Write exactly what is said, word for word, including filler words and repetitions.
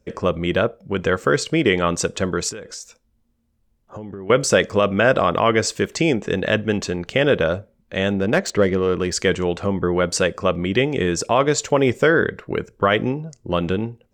Club meetup with their first meeting on September sixth. Homebrew Website Club met on August fifteenth in Edmonton, Canada, and the next regularly scheduled Homebrew Website Club meeting is August twenty-third with Brighton, London,